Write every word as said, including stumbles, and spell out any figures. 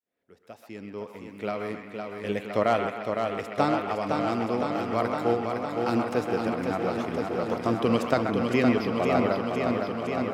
Lo está haciendo en clave, clave electoral, electoral. Están abandonando el barco antes de terminar la legislatura. Por tanto, no están cumpliendo su palabra.